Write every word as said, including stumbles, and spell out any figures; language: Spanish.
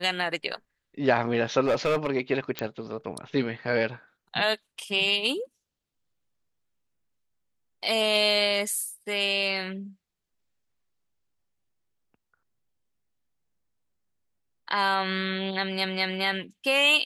ganar yo. Ya, mira, solo, solo porque quiero escucharte un rato más. Dime, a ver. Ok. Este, am, ñam, ñam, ñam, ñam. ¿Qué